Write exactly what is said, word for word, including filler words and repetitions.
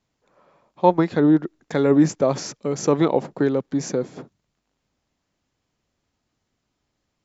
how many calories does a serving of Kueh Lupis have